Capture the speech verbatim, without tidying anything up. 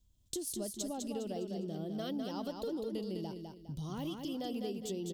ಸ್ವಚ್ಛವಾಗಿರೋ ರೈಲನ್ನ ನಾನ್ ಯಾವತ್ತೂ ನೋಡಿರ್ಲಿಲ್ಲ. ಭಾರಿ ಕ್ಲೀನ್ ಆಗಿದೆ ಈ ಟ್ರೈನ್.